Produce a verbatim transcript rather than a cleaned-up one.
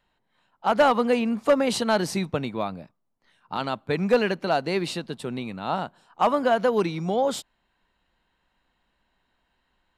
அதை அவங்க இன்ஃபர்மேஷனாக ரிசீவ் பண்ணிக்குவாங்க. ஆனால் பெண்கள் இடத்துல அதே விஷயத்த சொன்னீங்கன்னா அவங்க அதை ஒரு இமோஷன்